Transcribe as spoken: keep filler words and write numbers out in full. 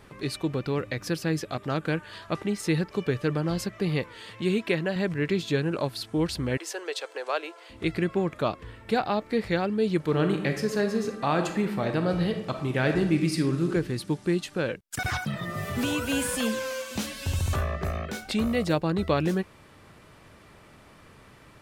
इसको बतौर एक्सरसाइज अपनाकर अपनी सेहत को बेहतर बना सकते हैं। यही कहना है British journal of sports medicine में छपने वाली एक रिपोर्ट का। क्या आपके ख्याल में ये पुरानी एक्सरसाइजेस आज भी फायदेमंद हैं? अपनी राय दें बीबीसी उर्दू के फेसबुक पेज पर। बीबीसी चीन ने जापानी पार्लियामेंट